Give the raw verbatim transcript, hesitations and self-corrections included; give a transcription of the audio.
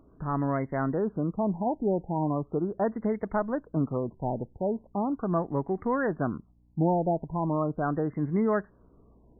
Pomeroy Foundation can help your town or city educate the public, encourage pride of place, and promote local tourism. More about the Pomeroy Foundation's New York